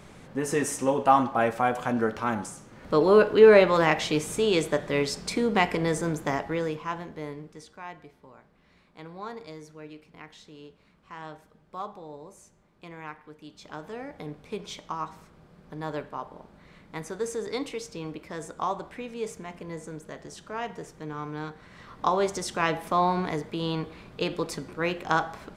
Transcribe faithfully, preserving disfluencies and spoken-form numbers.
This is slowed down by five hundred times. But what we were able to actually see is that there's two mechanisms that really haven't been described before. And one is where you can actually have bubbles interact with each other and pinch off another bubble. And so this is interesting because all the previous mechanisms that describe this phenomena always describe foam as being able to break up